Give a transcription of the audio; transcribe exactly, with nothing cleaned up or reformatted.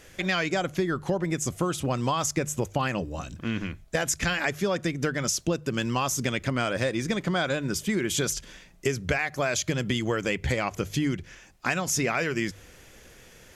Right now, you got to figure Corbin gets the first one, Moss gets the final one. Mm-hmm. That's kind. I feel like they, they're going to split them, and Moss is going to come out ahead. He's going to come out ahead in this feud. It's just, is Backlash going to be where they pay off the feud? I don't see either of these